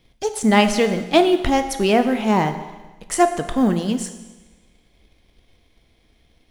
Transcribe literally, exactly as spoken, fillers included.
It's nicer than any pets we ever had, except the ponies.